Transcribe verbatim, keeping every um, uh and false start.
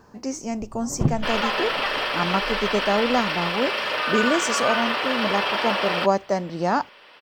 hadis yang dikongsikan tadi tu, ha, maka kita tahulah bahawa bila seseorang tu melakukan perbuatan riak,